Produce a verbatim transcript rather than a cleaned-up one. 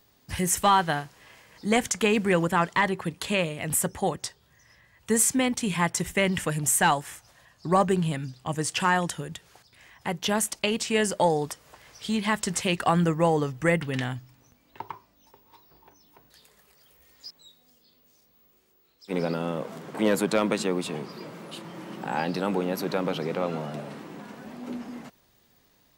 His father left Gabriel without adequate care and support. This meant he had to fend for himself, robbing him of his childhood. At just eight years old, he'd have to take on the role of breadwinner.